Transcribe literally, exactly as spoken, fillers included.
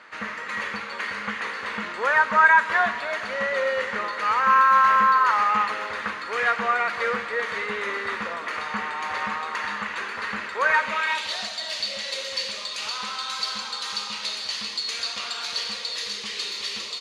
Foi agora que eu cheguei, tomar. Foi agora que eu cheguei, tomar. Foi agora que eu cheguei, tomar.